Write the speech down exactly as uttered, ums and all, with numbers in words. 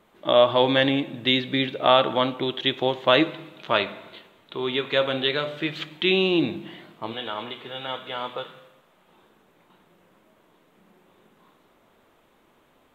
uh, how many these beads are one two three four five five, तो ये क्या बन जाएगा फिफ्टीन। हमने नाम लिख लेना आप यहाँ पर।